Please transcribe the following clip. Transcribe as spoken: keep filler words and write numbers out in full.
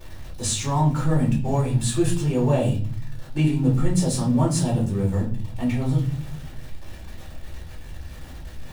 The strong current bore him swiftly away, leaving the princess on one side of the river and her little